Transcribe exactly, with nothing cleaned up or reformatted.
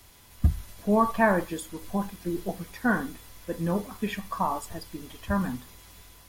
Four carriages reportedly overturned, but no official cause has been determined.